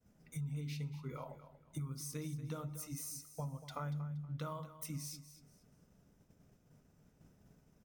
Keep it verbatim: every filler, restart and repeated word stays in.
In Haitian Creole, it will say dentiste. One more time, dentiste.